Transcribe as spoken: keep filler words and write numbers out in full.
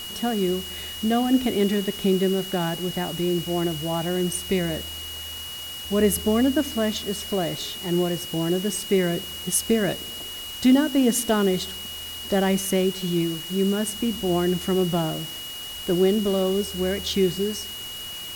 I tell you, no one can enter the kingdom of God without being born of water and spirit. What is born of the flesh is flesh, and what is born of the spirit is spirit. Do not be astonished that I say to you, you must be born from above. The wind blows where it chooses